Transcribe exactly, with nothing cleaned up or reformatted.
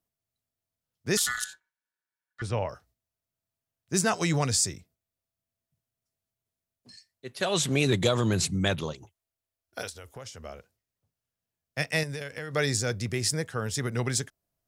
This is bizarre. This is not what you want to see. It tells me the government's meddling. There's no question about it. And, and everybody's uh, debasing the currency, but nobody's